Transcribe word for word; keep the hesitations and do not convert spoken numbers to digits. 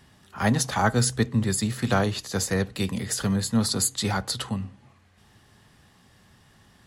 Eines Tages bitten wir Sie vielleicht, dasselbe gegen Extremismus des Dschihad zu tun.